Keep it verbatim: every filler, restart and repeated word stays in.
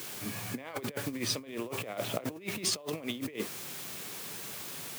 Matt would definitely be somebody to look at. I believe he sells them on eBay.